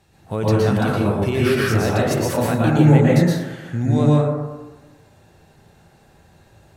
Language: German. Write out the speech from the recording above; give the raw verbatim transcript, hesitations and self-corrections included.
Heute lernt die europäische Seite ist offen an im Moment nur